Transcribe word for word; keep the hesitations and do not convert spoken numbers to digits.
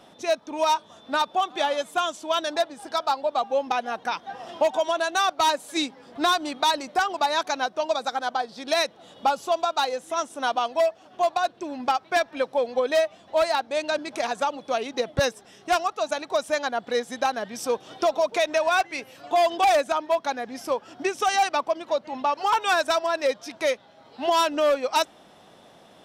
T trois na pompe ya essence wana nde bisika bango babomba naka okomona na basi na mibali tango bayaka na tongo bazaka na ba gilet basomba ba essence na bango po batumba peuple congolais oya benga mike hazamu to aide pes yango tozali ko senga na president na biso tokokende wapi Kongo ezamboka na biso biso ye bakomi ko tumba mwana aza mwana etike mwana oyo